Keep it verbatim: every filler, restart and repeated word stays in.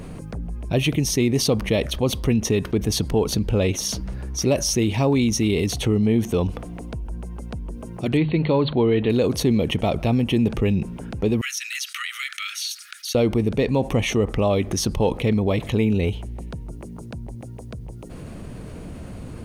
As you can see, this object was printed with the supports in place, so let's see how easy it is to remove them. I do think I was worried a little too much about damaging the print, but the resin is pretty robust, so with a bit more pressure applied, the support came away cleanly.